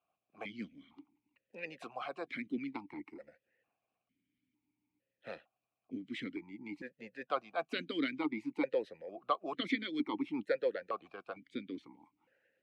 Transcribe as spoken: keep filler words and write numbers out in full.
没有啊，那你怎么还在谈国民党改革呢？哎，我不晓得你你这你这到底那战斗蓝到底是战斗什么？我到我到现在我也搞不清楚战斗蓝到底在战战斗什么。